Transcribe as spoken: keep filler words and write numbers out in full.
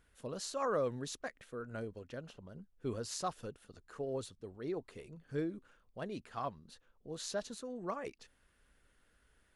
full of sorrow and respect for a noble gentleman who has suffered for the cause of the real king, who, when he comes, will set us all right.